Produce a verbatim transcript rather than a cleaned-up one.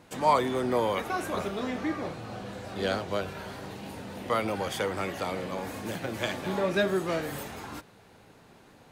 Tomorrow you're gonna know it. It's not so much a million people. Yeah, but probably know about seven hundred thousand. He knows everybody.